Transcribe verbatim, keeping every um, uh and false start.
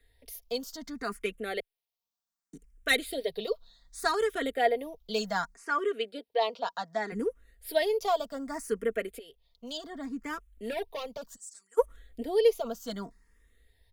institute of technology పరిశోధకులు సౌర ఫలకాలను లేదా సౌర విద్యుత్ ప్లాంట్ల అద్దాలను స్వయంచాలకంగా శుభ్రపరిచే నీరు రహిత, నో కాంటాక్ట్ సిస్టంలో ధూళి సమస్యను